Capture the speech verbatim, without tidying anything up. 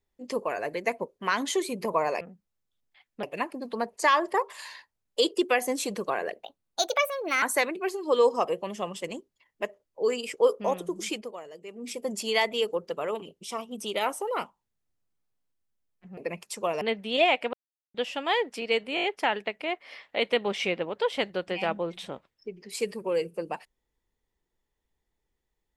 সিদ্ধ করা লাগবে। দেখো মাংস সিদ্ধ করা লাগবে না, কিন্তু তোমার চালটা এইটি পার্সেন্ট সিদ্ধ করা লাগবে। এইটি পার্সেন্ট না, সেভেন্টি পার্সেন্ট হলেও হবে, কোনো সমস্যা নেই। বাট ওই অতটুকু সিদ্ধ করা লাগবে, এবং সেটা জিরা দিয়ে করতে পারো, শাহি জিরা আছে না, কিছু করা লাগবে দিয়ে একেবারে সময় জিরে দিয়ে চালটাকে এতে বসিয়ে দেবো তো সেদ্ধতে, যা বলছো সিদ্ধ সিদ্ধ করে ফেলবা।